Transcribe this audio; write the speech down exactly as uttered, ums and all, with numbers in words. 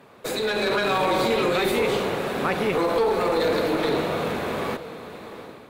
Στην εγκεκριμένα οργή λογικής πρωτόγνωρο για την Βουλή.